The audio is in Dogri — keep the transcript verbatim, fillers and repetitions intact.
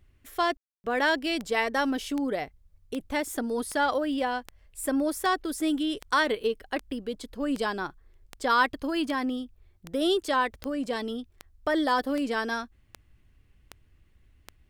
फत बड़ा गै जैदा मश्हूर ऐ इत्थै समोसा होइया समोसा तुसेंगी हर इक हट्टी बिच थ्होई जाना चाट थ्होई जानी देहीं चाट थ्होई जानी भल्ला थ्होई जाना